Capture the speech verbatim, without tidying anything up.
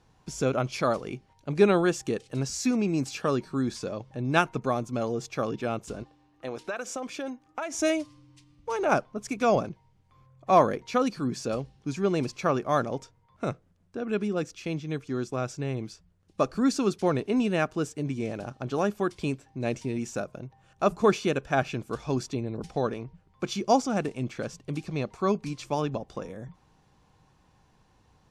episode on Charlie. I'm gonna risk it and assume he means Charlie Caruso, and not the bronze medalist Charlie Johnson. And with that assumption, I say, why not? Let's get going. Alright, Charlie Caruso, whose real name is Charlie Arnold. Huh, W W E likes changing their viewers' last names. But Caruso was born in Indianapolis, Indiana, on July fourteenth, nineteen eighty-seven. Of course, she had a passion for hosting and reporting, but she also had an interest in becoming a pro beach volleyball player.